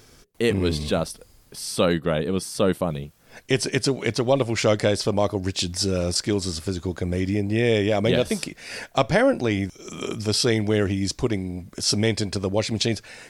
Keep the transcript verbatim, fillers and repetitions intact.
It mm. was just so great. It was so funny. It's it's a it's a wonderful showcase for Michael Richards' uh, skills as a physical comedian. Yeah, yeah. I mean, yes. I think apparently the scene where he's putting cement into the washing machines,